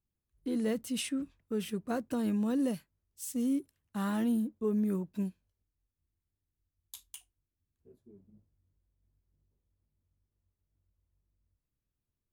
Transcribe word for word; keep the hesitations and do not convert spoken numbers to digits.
Ilẹ̀ ti ṣú, òṣùpá tan ìmọ́lẹ̀ sí ààrin omi òkun.